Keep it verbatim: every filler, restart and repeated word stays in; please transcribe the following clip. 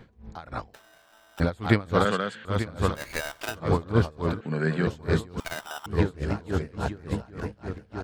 Arnau. En las últimas horas, horas, últimas horas, horas, uno de ellos es